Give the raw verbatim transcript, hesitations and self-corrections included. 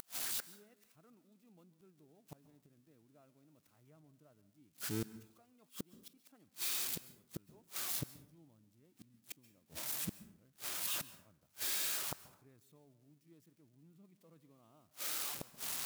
다른 우주 먼지들도 발견이 되는데 우리가 알고 있는 뭐 다이아몬드라든지 초강력질인 티타늄 이런 것들도 우주 먼지의 일종이라고 한다. 그래서 우주에서 이렇게 운석이 떨어지거나